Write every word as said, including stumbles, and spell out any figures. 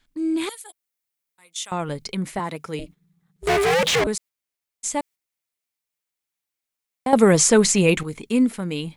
Never, cried Charlotte emphatically. The virtuous never associate with infamy.